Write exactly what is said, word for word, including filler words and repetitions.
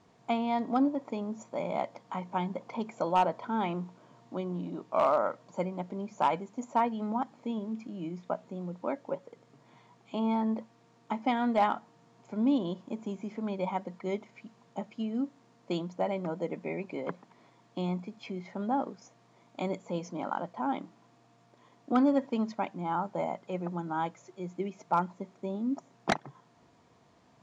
And one of the things that I find that takes a lot of time when you are setting up a new site is deciding what theme to use, what theme would work with it. And I found out, for me, it's easy for me to have a good few, a few themes that I know that are very good and to choose from those. And it saves me a lot of time. One of the things right now that everyone likes is the responsive themes.